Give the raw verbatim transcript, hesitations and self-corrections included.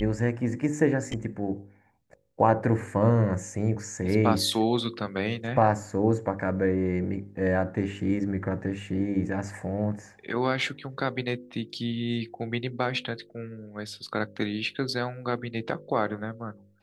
E os requisitos que seja assim, tipo, quatro fãs, cinco, seis, Espaçoso também, né? espaçoso para caber mi- é, A T X, micro A T X, as fontes. Eu acho que um gabinete que combine bastante com essas características é um gabinete aquário, né, mano?